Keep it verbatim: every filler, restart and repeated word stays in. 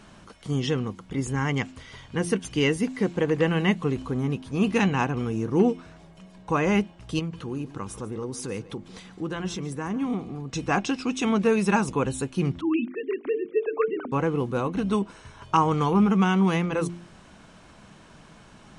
književnog priznanja. Na srpski jezik prevedeno je nekoliko njenih knjiga, naravno i Ru, koja je Kim Tu i proslavila u svetu. U današnjem izdanju čitača čućemo deo iz razgovora sa Kim Tu i kada je pedeset godina boravila u Beogradu, a o novom romanu Em razgovara